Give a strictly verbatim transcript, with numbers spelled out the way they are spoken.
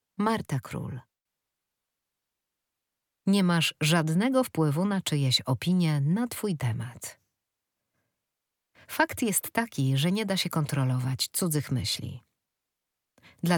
Marta Król. Nie masz żadnego wpływu na czyjeś opinie na twój temat. Fakt jest taki, że nie da się kontrolować cudzych myśli.